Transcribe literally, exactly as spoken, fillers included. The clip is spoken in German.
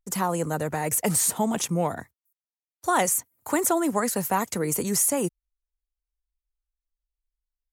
Italian leather bags, and so much more. Plus, Quince only works with factories that use safe